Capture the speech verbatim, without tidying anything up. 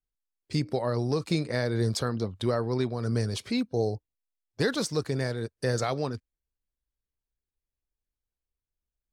people are looking at it in terms of, do I really want to manage people? They're just looking at it as, I want to